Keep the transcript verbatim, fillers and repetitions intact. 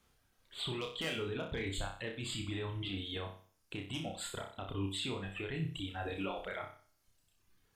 Sull'occhiello della presa è visibile un giglio, che dimostra la produzione fiorentina dell'opera.